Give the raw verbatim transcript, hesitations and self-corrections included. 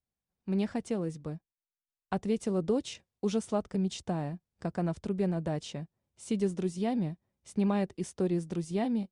«Мне хотелось бы», — ответила дочь, уже сладко мечтая, как она в трубе на даче, сидя с друзьями, снимает истории с друзьями